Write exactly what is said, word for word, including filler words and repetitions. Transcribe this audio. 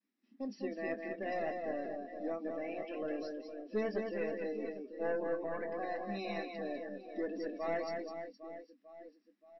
And soon after that, the young evangelist visited the older Mordecai again to get his advice.